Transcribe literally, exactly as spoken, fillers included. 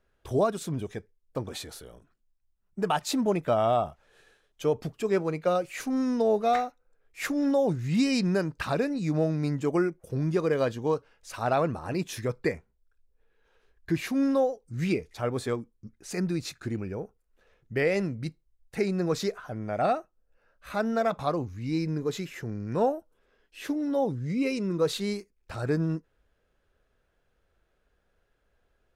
도와줬으면 좋겠던 것이었어요. 근데 마침 보니까 저 북쪽에 보니까 흉노가 흉노 위에 있는 다른 유목민족을 공격을 해가지고 사람을 많이 죽였대. 그 흉노 위에, 잘 보세요. 샌드위치 그림을요. 맨 밑에 있는 것이 한나라, 한나라 바로 위에 있는 것이 흉노, 흉노 위에 있는 것이 다른